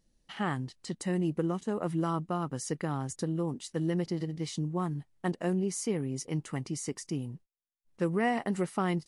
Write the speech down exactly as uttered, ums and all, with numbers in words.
Hand to Tony Bellotto of La Barba Cigars to launch the limited edition one and only series in twenty sixteen. The rare and refined